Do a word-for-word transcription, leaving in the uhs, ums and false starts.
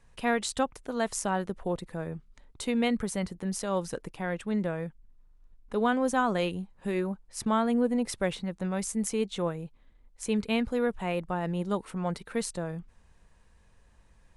Carriage stopped at the left side of the portico. Two men presented themselves at the carriage window. The one was Ali, who, smiling with an expression of the most sincere joy, seemed amply repaid by a mere look from Monte Cristo.